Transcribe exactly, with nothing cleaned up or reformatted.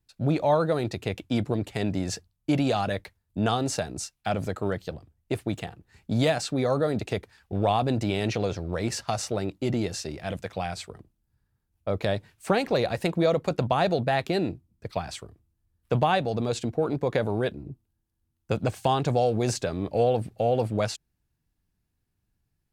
We are going to kick Ibram Kendi's idiotic nonsense out of the curriculum, if we can. Yes, we are going to kick Robin DiAngelo's race-hustling idiocy out of the classroom. Okay? Frankly, I think we ought to put the Bible back in the classroom. The Bible, the most important book ever written, the, the font of all wisdom, all of, all of West